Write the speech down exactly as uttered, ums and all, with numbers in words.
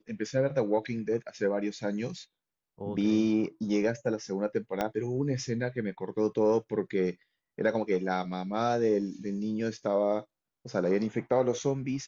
empecé a ver The Walking Dead hace varios años. Ok. Vi, llegué hasta la segunda temporada, pero hubo una escena que me cortó todo porque era como que la mamá del, del niño estaba, o sea, le habían infectado a los zombies